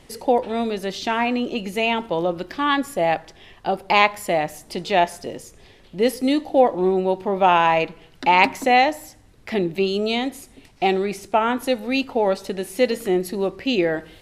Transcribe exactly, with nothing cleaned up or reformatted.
This courtroom is a shining example of the concept of access to justice. This new courtroom will provide access, convenience, and responsive recourse to the citizens who appear